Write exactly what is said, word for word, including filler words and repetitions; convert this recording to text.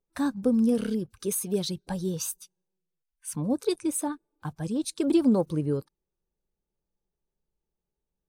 Как бы мне рыбки свежей поесть? Смотрит лиса, а по речке бревно плывет.